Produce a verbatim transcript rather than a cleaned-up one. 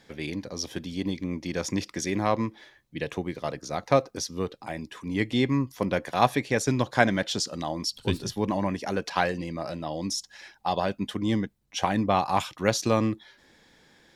erwähnt. Also für diejenigen, die das nicht gesehen haben, wie der Tobi gerade gesagt hat, es wird ein Turnier geben. Von der Grafik her sind noch keine Matches announced. Richtig. Und es wurden auch noch nicht alle Teilnehmer announced. Aber halt ein Turnier mit scheinbar acht Wrestlern.